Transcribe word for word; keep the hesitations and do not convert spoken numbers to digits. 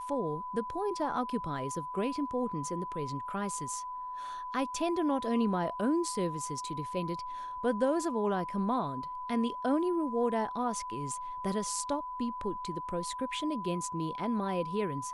four. The pointer occupies of great importance in the present crisis. I tender not only my own services to defend it, but those of all I command, and the only reward I ask is that a stop be put to the proscription against me and my adherents,